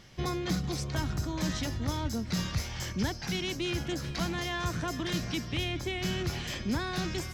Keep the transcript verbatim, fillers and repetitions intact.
В туманных кустах клочья флагов, на перебитых фонарях обрывки петель, на